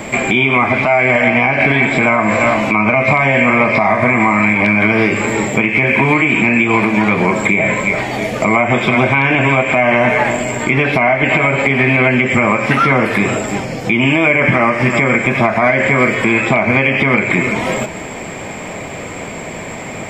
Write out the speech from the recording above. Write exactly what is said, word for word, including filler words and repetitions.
ഈ മഹത്തായ ഇനായത്തുൽ ഇസ്ലാം മദ്രസ എന്നുള്ള സ്ഥാപനമാണ് എന്നുള്ളത് ഒരിക്കൽ കൂടി നന്ദിയോടുകൂടെ ഓർക്കുകയാണ്. അല്ലാഹു സുബ്ഹാനഹു വ തആല ഇത് സ്ഥാപിച്ചവർക്ക്, ഇതിനു വേണ്ടി പ്രവർത്തിച്ചവർക്ക്, ഇന്ന് വരെ പ്രവർത്തിച്ചവർക്ക്, സഹായിച്ചവർക്ക്, സഹകരിച്ചവർക്ക്